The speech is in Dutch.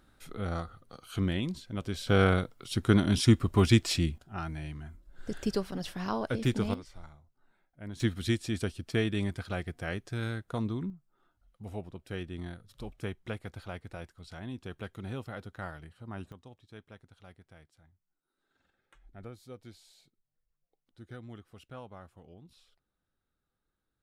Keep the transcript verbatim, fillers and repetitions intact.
uh, gemeens. En dat is, uh, ze kunnen een superpositie aannemen. De titel van het verhaal. De titel mee. van het verhaal. En een superpositie is dat je twee dingen tegelijkertijd uh, kan doen. Bijvoorbeeld op twee dingen, op twee plekken tegelijkertijd kan zijn. Die twee plekken kunnen heel ver uit elkaar liggen, maar je kan toch op die twee plekken tegelijkertijd zijn. Nou, dat is, dat is natuurlijk heel moeilijk voorspelbaar voor ons.